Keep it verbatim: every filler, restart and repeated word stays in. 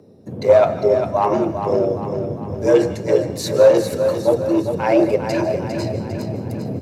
Der Ovambo wird in zwölf Gruppen eingeteilt.